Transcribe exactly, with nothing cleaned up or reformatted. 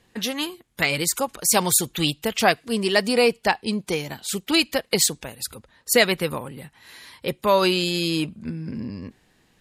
Periscope, siamo su Twitter, cioè quindi la diretta intera su Twitter e su Periscope, se avete voglia. E poi... Mh,